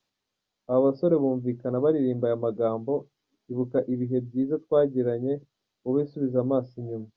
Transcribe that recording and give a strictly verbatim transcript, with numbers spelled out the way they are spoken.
Aba basore bumvikana baririmba aya magambo: “Ibuka ibihe byiza twagiranye, wowe subiza amaso inyuma.